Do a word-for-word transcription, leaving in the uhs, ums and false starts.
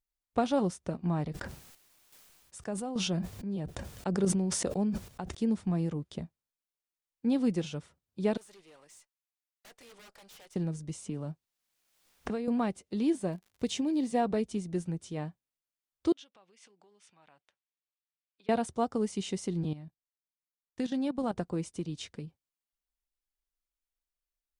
«Пожалуйста, Марик». «Сказал же, нет», — огрызнулся он, откинув мои руки. Не выдержав, я разревелась. Это его окончательно взбесило. «Твою мать, Лиза, почему нельзя обойтись без нытья?» Тут же повысил голос Марат. Я расплакалась еще сильнее. «Ты же не была такой истеричкой».